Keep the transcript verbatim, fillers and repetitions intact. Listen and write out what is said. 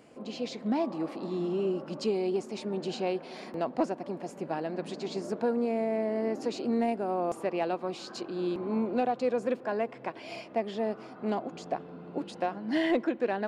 dzisiejszych mediów i gdzie jesteśmy dzisiaj, no poza takim festiwalem, to przecież jest zupełnie coś innego, serialowość i no raczej rozrywka lekka, także no uczta, uczta kulturalna.